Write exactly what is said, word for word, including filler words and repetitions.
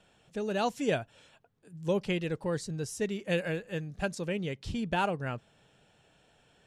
Philadelphia, located, of course, in the city, uh, in Pennsylvania, key battleground.